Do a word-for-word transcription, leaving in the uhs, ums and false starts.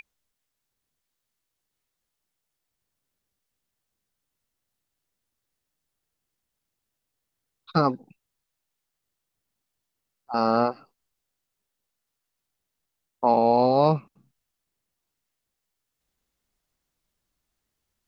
ครับอ่าอ๋อ